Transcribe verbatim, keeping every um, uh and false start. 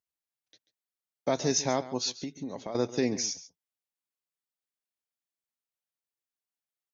But his heart was speaking of other things.